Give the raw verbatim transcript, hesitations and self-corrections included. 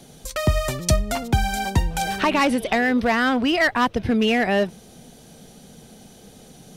Hi guys, it's Erin Brown. We are at the premiere of